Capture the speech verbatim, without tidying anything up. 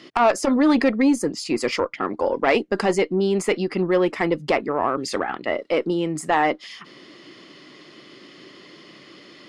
uh, some really good reasons to use a short-term goal, right? Because it means that you can really kind of get your arms around it. It means that